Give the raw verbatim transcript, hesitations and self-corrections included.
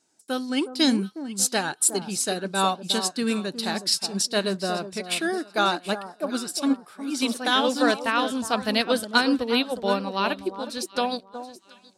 The LinkedIn stats that he said about just doing the text instead of the picture got like, it was some crazy like thousand, over a thousand something. It was unbelievable. And a lot of people just don't